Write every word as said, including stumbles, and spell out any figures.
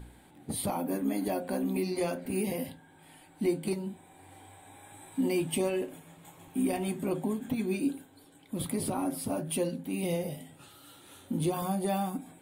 सागर में जाकर मिल जाती है, लेकिन नेचर यानी प्रकृति भी उसके साथ साथ चलती है। जहाँ जहाँ